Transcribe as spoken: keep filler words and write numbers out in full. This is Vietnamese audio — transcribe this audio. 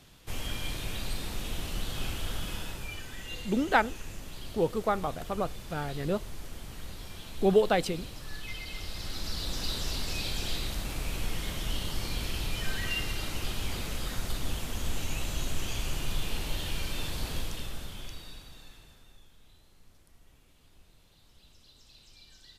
đúng đắn của cơ quan bảo vệ pháp luật và nhà nước, của Bộ Tài chính.